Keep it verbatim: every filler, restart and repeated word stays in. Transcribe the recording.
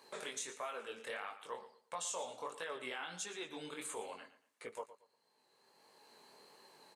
principale del teatro passò un corteo di angeli ed un grifone che portò